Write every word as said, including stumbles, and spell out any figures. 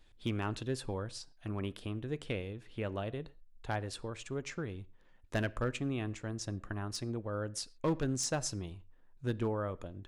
He mounted his horse, and when he came to the cave, he alighted, tied his horse to a tree, then approaching the entrance and pronouncing the words, "Open, Sesame!" the door opened,